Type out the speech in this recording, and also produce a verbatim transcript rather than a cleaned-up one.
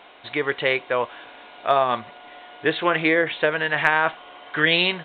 give or take, though. Um, this one here, seven and a half, green.